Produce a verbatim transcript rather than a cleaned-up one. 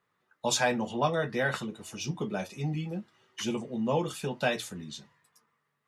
Als hij nog langer dergelijke verzoeken blijft indienen, zullen we onnodig veel tijd verliezen.